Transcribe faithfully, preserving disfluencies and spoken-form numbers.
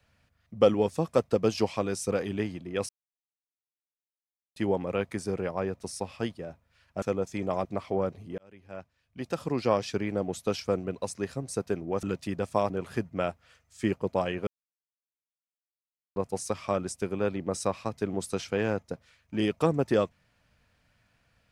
بل وفاق التبجح الإسرائيلي ليصل ومراكز الرعاية الصحية ثلاثين عن نحو انهيارها لتخرج عشرين مستشفى من أصل خمسة والتي دفعن الخدمة في قطاع غزة الصحة لاستغلال مساحات المستشفيات لإقامة